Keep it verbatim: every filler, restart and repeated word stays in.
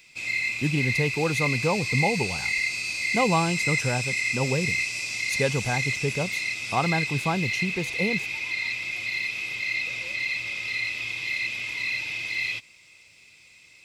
You can even take orders on the go with the mobile app. No lines, no traffic, no waiting. Schedule package pickups, automatically find the cheapest and...